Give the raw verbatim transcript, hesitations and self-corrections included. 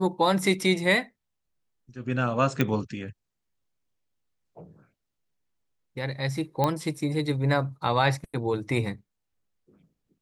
वो कौन सी चीज है? जो बिना आवाज के बोलती है। यार ऐसी कौन सी चीज है जो बिना आवाज के बोलती है?